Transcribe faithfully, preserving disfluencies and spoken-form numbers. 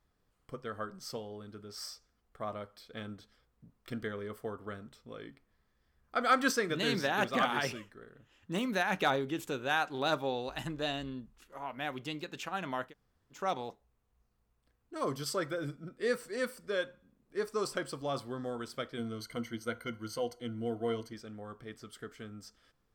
put their heart and soul into this product and can barely afford rent. Like, I'm, I'm just saying that Name there's, that there's guy. obviously greater. Name that guy who gets to that level and then, oh man, we didn't get the China market in trouble. No, just like that. If if that if those types of laws were more respected in those countries, that could result in more royalties and more paid subscriptions.